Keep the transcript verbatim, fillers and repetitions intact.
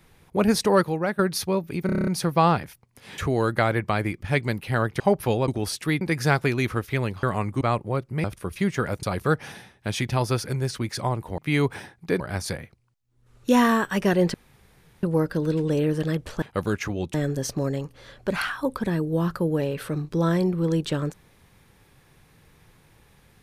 What historical records will even survive? Tour guided by the Pegman character, hopeful of Google Street, didn't exactly leave her feeling her on Google about what may be left for future at Cypher, as she tells us in this week's Encore View did her essay. Yeah, I got into work a little later than I'd planned a virtual plan this morning, but how could I walk away from blind Willie Johnson?